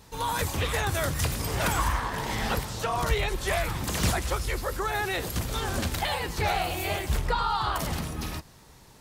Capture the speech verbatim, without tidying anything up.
Lives together! I'm sorry, M J! I took you for granted! M J is gone!